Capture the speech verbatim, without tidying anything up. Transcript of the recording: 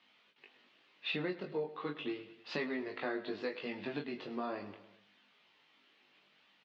She read the book quickly, savouring the characters that came vividly to mind.